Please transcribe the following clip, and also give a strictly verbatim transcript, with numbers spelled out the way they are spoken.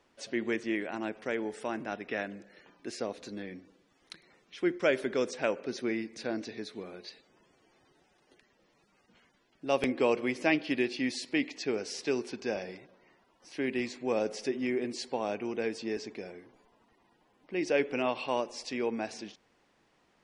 to be with you, and I pray we'll find that again this afternoon. Shall we pray for God's help as we turn to his word? Loving God, we thank you that you speak to us still today through these words that you inspired all those years ago. Please open our hearts to your message.